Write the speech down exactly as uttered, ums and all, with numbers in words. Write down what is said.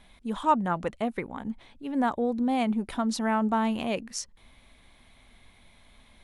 You hobnob with everyone, even that old man who comes around buying eggs.